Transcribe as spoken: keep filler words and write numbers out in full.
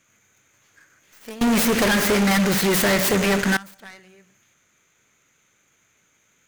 same इसी तरह से मैं दूसरी साइड से भी अपना स्टाइल ये